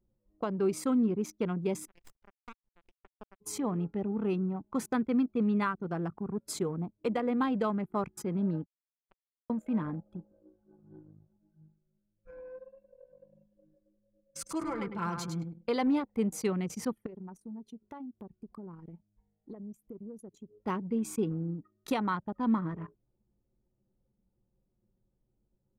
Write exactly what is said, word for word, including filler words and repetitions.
quando i sogni rischiano di essere azioni per un regno costantemente minato dalla corruzione e dalle mai dome forze nemiche confinanti. Scorro le pagine e la mia attenzione si sofferma su una città in particolare, la misteriosa città dei segni, chiamata Tamara.